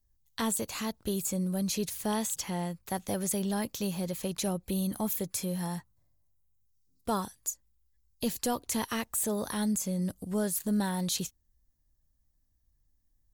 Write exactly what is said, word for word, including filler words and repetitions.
as it had beaten when she'd first heard that there was a likelihood of a job being offered to her. But if Doctor Axel Anton was the man she